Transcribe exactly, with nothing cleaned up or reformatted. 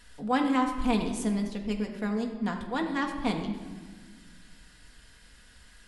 One half penny, said Mister Pickwick firmly. Not one half penny.